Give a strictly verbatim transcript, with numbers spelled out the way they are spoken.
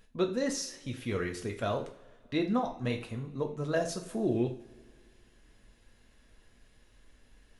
But this, he furiously felt, did not make him look the less a fool.